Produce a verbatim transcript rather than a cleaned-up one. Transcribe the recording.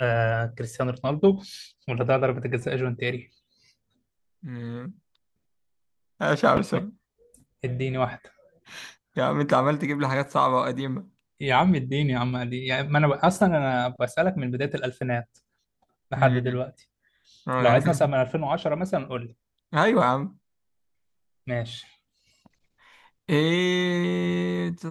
آه كريستيانو رونالدو، ولا ده ضربة الجزاء جون تيري؟ مم. ماشي يا عم سام. اديني واحدة. يا عم انت عمال تجيب لي حاجات صعبة وقديمة. يا عم اديني يا عم دي، يعني ما انا ب... اصلا انا بسألك من بداية الالفينات لحد مم. دلوقتي. اه يا لو عم عايز مثلا من ألفين وعشرة مثلا قول لي. ايوه يا عم. ماشي. ايه